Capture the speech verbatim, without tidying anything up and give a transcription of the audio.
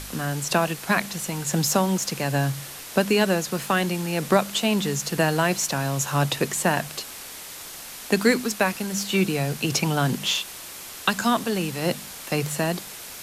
man started practicing some songs together, but the others were finding the abrupt changes to their lifestyles hard to accept. The group was back in the studio eating lunch. "I can't believe it," Faith said.